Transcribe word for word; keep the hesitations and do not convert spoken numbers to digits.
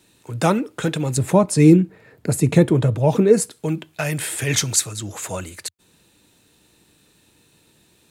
Und dann könnte man sofort sehen, dass die Kette unterbrochen ist und ein Fälschungsversuch vorliegt.